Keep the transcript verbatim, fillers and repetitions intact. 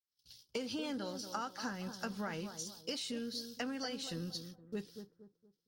It handles all kinds of rights, issues, and relations with